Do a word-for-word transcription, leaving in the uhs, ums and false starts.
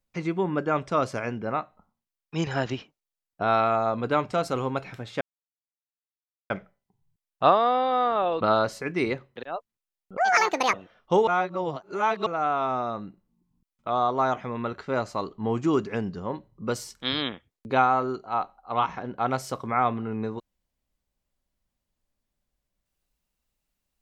حيجيبون مدام توسة عندنا. مين هذه؟ آه مدام توسة اللي هو متحف الشمع. اه بالسعودية الرياض. هو لاقوا لاقوا آه الله يرحمه الملك فيصل موجود عندهم بس مم. قال آه راح انسق معاه من النظام